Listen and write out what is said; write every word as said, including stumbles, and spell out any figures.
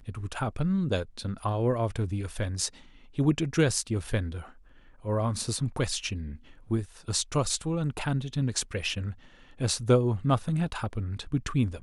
It would happen that an hour after the offence he would address the offender, or answer some question with as trustful and candid an expression as though nothing had happened between them.